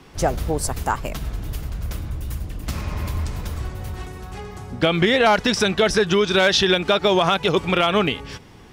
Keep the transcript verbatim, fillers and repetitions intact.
जल्द हो सकता है। गंभीर आर्थिक संकट से जूझ रहे श्रीलंका को वहां के हुक्मरानों ने